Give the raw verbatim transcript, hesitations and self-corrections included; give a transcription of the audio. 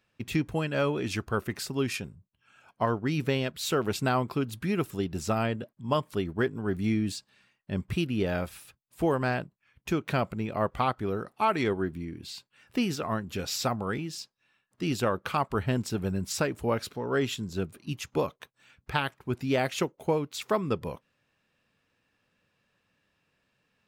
two point oh is your perfect solution. Our revamped service now includes beautifully designed monthly written reviews and P D F format to accompany our popular audio reviews. These aren't just summaries. These are comprehensive and insightful explorations of each book, packed with the actual quotes from the book.